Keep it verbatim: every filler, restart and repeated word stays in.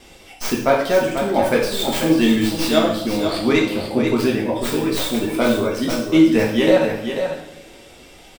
C'est pas le cas du tout, en fait. Ce sont des musiciens qui ont joué, qui ont composé des morceaux, et ce sont des fans d'Oasis. Et derrière, derrière,